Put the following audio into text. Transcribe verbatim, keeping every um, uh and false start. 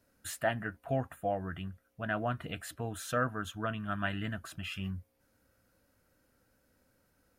Standard port forwarding when I want to expose servers running on my Linux machine.